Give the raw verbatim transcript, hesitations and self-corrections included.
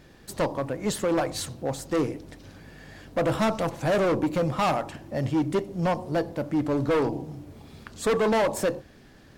Stock of the Israelites was dead. But the heart of Pharaoh became hard, and he did not let the people go. So the Lord said,